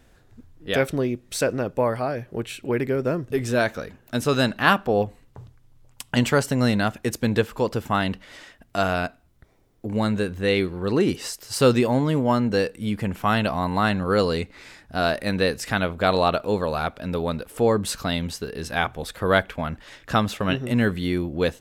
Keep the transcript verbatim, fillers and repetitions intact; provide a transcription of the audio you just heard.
Yeah. Definitely setting that bar high, which way to go them. Exactly. And so then Apple, interestingly enough, it's been difficult to find uh, one that they released. So the only one that you can find online really, uh, and that's kind of got a lot of overlap, and the one that Forbes claims that is Apple's correct one, comes from an mm-hmm. interview with